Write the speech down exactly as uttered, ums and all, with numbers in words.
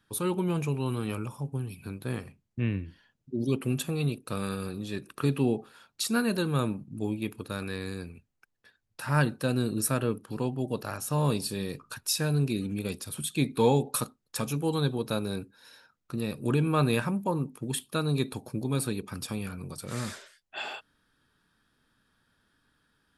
설구면 정도는 연락하고는 있는데, 음, 우리가 동창이니까, 이제, 그래도 친한 애들만 모이기보다는, 다 일단은 의사를 물어보고 나서 이제 같이 하는 게 의미가 있잖아. 솔직히 너 각, 자주 보는 애보다는 그냥 오랜만에 한 번 보고 싶다는 게 더 궁금해서 이게 반창이 하는 거잖아.